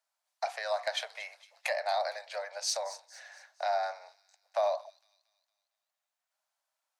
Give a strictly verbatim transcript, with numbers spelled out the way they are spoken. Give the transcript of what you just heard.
I feel like I should be getting out and enjoying the sun. Um, but